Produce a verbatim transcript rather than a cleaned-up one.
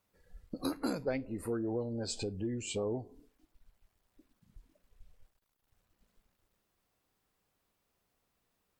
Thank you for your willingness to do so.